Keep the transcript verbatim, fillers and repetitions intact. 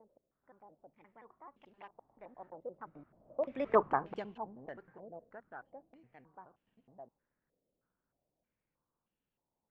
liên tục bằng dân thông định kết hợp các thành phần